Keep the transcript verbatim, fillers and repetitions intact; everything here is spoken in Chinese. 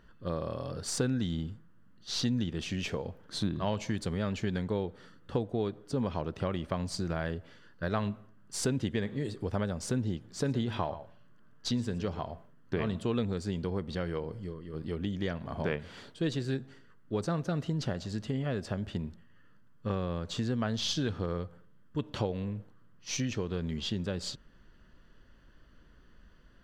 呃生理心理的需求，是，然后去怎么样去能够透过这么好的调理方式来来让身体变得，因为我坦白讲，身体身体好，精神就好，然后你做任何事情都会比较有有有有力量嘛，对，所以其实我这样这样听起来，其实天一爱的产品，呃，其实蛮适合不同需求的女性在使用。